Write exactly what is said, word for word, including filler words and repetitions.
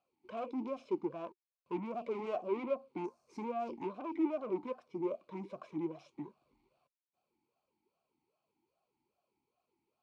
書き月食が鶏やオイラップ、それは余配機などの各地で観測されました。